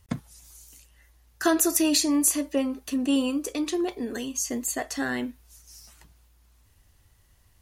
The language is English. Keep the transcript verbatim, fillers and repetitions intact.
Consultations have been convened intermittently since that time.